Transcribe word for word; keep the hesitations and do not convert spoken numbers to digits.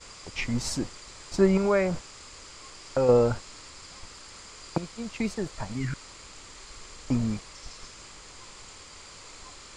趋势，是因为呃，明星趋势产业定义。